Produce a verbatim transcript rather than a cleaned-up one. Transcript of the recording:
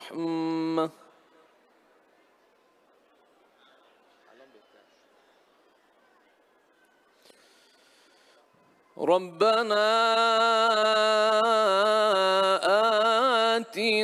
الرحمة ربنا آتنا